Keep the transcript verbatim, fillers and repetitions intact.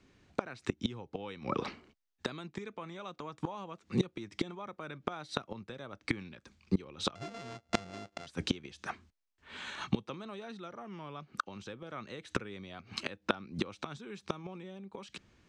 pärästi ihopoimuilla. Tämän tirpan jalat ovat vahvat ja pitkien varpaiden päässä on terävät kynnet, joilla saa tästä kivistä. Mutta meno jäisillä rannoilla on sen verran ekstriimiä, että jostain syystä monien koski